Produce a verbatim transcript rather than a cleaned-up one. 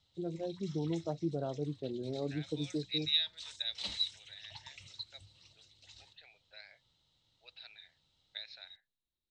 लग रहा है कि दोनों काफी बराबर ही चल रहे हैं, और जिस तरीके से इंडिया में जो डाइवोर्स हो रहे हैं उसका जो मुख्य मुद्दा है वो धन है, पैसा है।